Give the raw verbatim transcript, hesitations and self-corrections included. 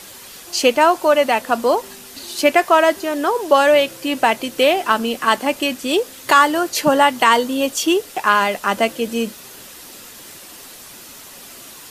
সেটাও করে দেখাবো। সেটা করার জন্য বড় একটি বাটিতে আমি আধা কেজি কালো ছোলার ডাল নিয়েছি আর আধা কেজি